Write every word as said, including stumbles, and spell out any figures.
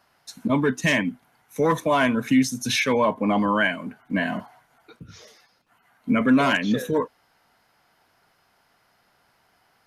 Number ten, fourth line refuses to show up when I'm around now. Number nine, oh, the four.